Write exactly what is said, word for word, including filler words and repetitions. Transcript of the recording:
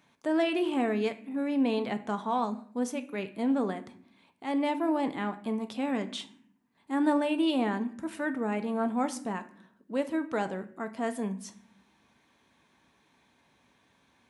The Lady Harriet, who remained at the Hall, was a great invalid, and never went out in the carriage, and the Lady Anne preferred riding on horseback with her brother or cousins.